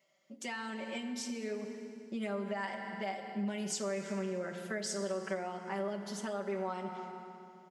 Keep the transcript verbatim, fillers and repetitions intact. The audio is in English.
down into, you know, that, that money story from when you were first a little girl. I love to tell everyone